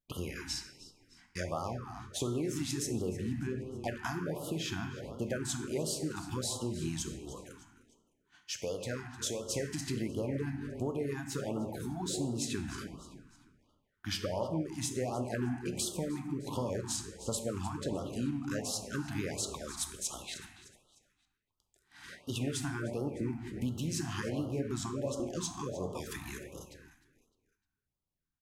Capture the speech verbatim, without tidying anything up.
dreht. Er war, so lese ich es in der Bibel, ein armer Fischer, der dann zum ersten Apostel Jesu wurde. Später, so erzählt es die Legende, wurde er zu einem großen Missionar. Gestorben ist er an einem x-förmigen Kreuz, das man heute nach ihm als Andreaskreuz bezeichnet. Ich muss daran denken, wie diese Heilige besonders in Osteuropa verehrt wird.